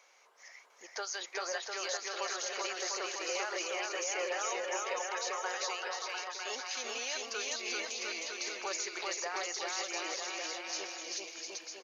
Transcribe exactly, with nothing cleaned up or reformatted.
E todas as biografias que foram escritas sobre ela e ainda serão, porque é um personagem infinito de possibilidades de